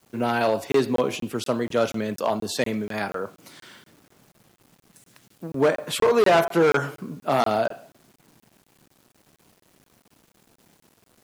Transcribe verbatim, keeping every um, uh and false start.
denial of his motion for summary judgment on the same matter. Shortly after uh,